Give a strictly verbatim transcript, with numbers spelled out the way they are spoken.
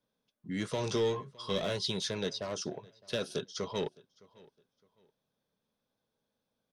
于方舟和安信生的家属在此之后